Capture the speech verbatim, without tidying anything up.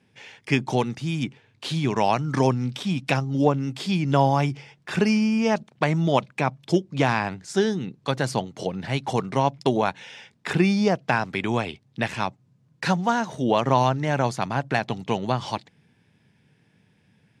คือคนที่ขี้ร้อนรนขี้กังวลขี้นอยเครียดไปหมดกับทุกอย่างซึ่งก็จะส่งผลให้คนรอบตัวเครียดตามไปด้วยนะครับคำว่าหัวร้อนเนี่ยเราสามารถแปลตรงๆว่า hot